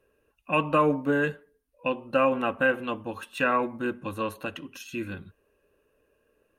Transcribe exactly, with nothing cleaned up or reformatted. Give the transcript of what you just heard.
Oddałby, oddał na pewno, bo chciałby pozostać uczciwym.